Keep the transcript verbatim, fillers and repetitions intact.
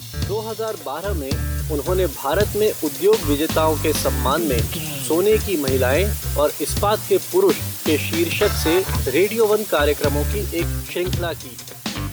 दो हज़ार बारह में उन्होंने भारत में उद्योग विजेताओं के सम्मान में सोने की महिलाएं और इस्पात के पुरुष के शीर्षक से रेडियो वन कार्यक्रमों की एक श्रृंखला की।